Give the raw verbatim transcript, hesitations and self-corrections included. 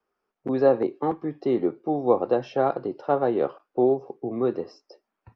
Vous avez amputé le pouvoir d'achat des travailleurs pauvres ou modestes.